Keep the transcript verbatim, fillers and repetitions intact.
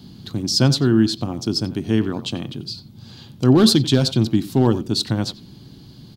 between sensory responses and behavioral changes. There were suggestions before that this trans